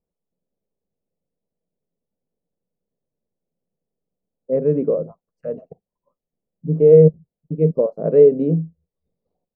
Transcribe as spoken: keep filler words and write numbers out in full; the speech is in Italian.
E re di cosa? Cioè, di che, di che cosa? Re di?